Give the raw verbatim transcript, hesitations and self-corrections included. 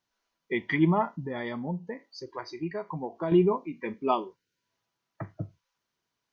El clima de Ayamonte se clasifica como cálido y templado.